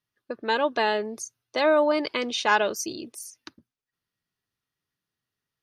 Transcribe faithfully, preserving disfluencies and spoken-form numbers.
With metal bends, Therowen and Shadow Seeds.